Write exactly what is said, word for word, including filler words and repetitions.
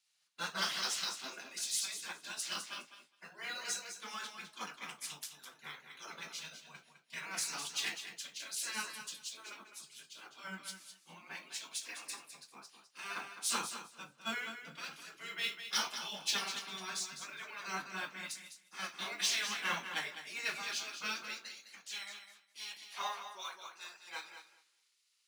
That, that has happened, and it's just saying that does happen, and realising that, guys, we've got to be thoughtful, okay? We've got to make sure that we're getting ourselves checked, to check ourselves, to check our homes, to check our homes, and we're making sure we're staying on top of things, guys. Uh, so, the boo, the boo, the booby, alcohol challenge, guys. You've got to do one of that burpees. Uh, I'm going to show you right now, okay? Either version of the burpee that you can do, if you can't quite got the, you know,